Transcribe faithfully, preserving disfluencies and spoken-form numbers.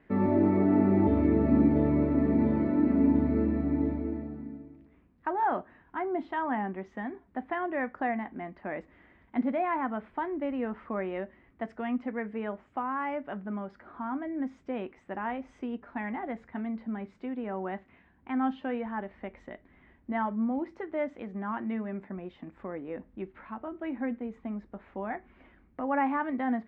Hello, I'm Michelle Anderson, the founder of Clarinet Mentors, and today I have a fun video for you that's going to reveal five of the most common mistakes that I see clarinetists come into my studio with, and I'll show you how to fix it. Now, most of this is not new information for you. You've probably heard these things before, but what I haven't done is